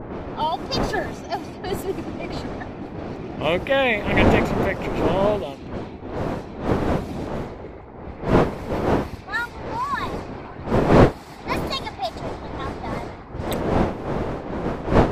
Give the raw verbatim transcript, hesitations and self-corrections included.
All pictures. That was supposed to be a picture. Okay, I'm gonna take some pictures. Hold on. Mom, come on. Let's take a picture when I'm done.